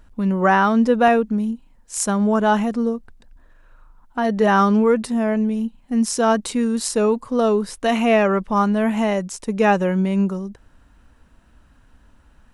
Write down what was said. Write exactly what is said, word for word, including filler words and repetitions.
when round about me, somewhat I had looked, I downward turned me, and saw two so close the hair upon their heads together mingled.